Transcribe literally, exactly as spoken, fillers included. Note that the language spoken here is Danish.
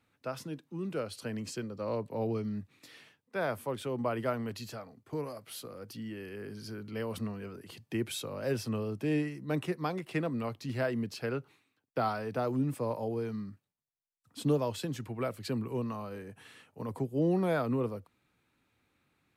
Der er sådan et udendørstræningscenter deroppe, og øhm, der er folk så åbenbart i gang med, at de tager nogle pull-ups, og de øh, laver sådan nogle, jeg ved ikke, dips og alt sådan noget. Det, man, mange kender dem nok, de her i metal, der, der er udenfor, og øhm, sådan noget var jo sindssygt populært, for eksempel under, øh, under corona, og nu har der været